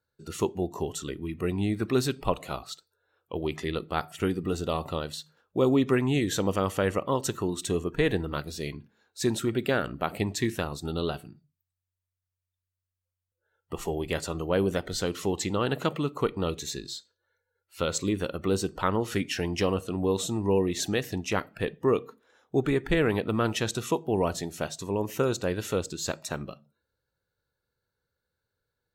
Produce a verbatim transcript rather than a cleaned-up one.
The Football Quarterly, we bring you the Blizzard Podcast, a weekly look back through the Blizzard archives, where we bring you some of our favourite articles to have appeared in the magazine since we began back in two thousand eleven. Before we get underway with episode forty-nine, a couple of quick notices. Firstly, that a Blizzard panel featuring Jonathan Wilson, Rory Smith and Jack Pitt-Brooke will be appearing at the Manchester Football Writing Festival on Thursday the first of September.